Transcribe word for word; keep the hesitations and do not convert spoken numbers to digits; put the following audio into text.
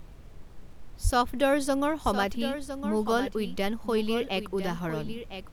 ছফদৰজঙৰ সমাধি মোগল উদ্যান শৈলীৰ এক উদাহৰণ।